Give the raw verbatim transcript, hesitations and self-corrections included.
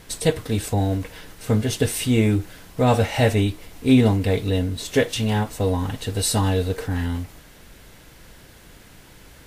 It's typically formed from just a few rather heavy elongate limbs stretching out for light to the side of the crown.